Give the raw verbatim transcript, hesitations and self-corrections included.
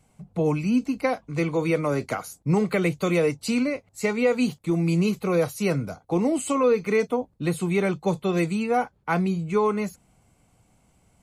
política del gobierno de Kast. Nunca en la historia de Chile se había visto que un ministro de Hacienda, con un solo decreto, le subiera el costo de vida a millones